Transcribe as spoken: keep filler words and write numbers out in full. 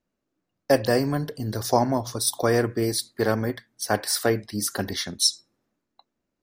A diamond in the form of a square-based pyramid satisfied these conditions.